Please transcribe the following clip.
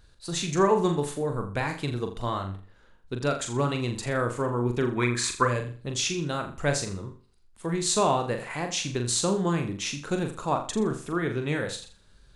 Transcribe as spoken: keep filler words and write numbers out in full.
So she drove them before her back into the pond, the ducks running in terror from her with their wings spread, and she not pressing them, for he saw that had she been so minded she could have caught two or three of the nearest.